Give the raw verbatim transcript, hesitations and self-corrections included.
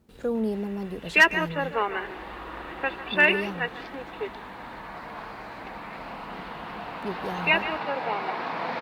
พรุ่งนี้มันวันหยุดราชการหยุดยาว